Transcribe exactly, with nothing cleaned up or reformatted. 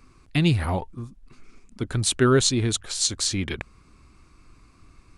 Anyhow, the conspiracy has succeeded.